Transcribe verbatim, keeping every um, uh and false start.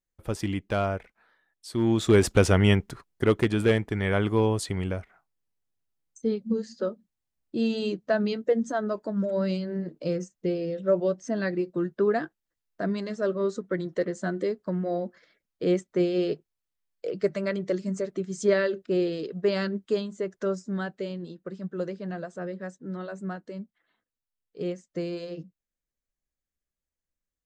facilitar su, su desplazamiento. Creo que ellos deben tener algo similar. Sí, justo. Y también pensando como en este robots en la agricultura, también es algo súper interesante como este eh, que tengan inteligencia artificial, que vean qué insectos maten y, por ejemplo, dejen a las abejas, no las maten. Este,